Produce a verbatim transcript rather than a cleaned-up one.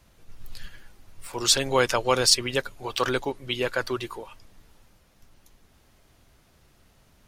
Foruzaingoa eta Guardia Zibilak gotorleku bilakaturikoa.